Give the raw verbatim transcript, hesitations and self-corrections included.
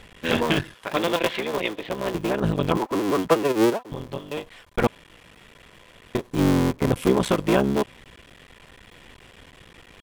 Cuando nos recibimos y empezamos a liquidar, nos encontramos con un montón de dudas, un montón de... Pero, y que nos fuimos sorteando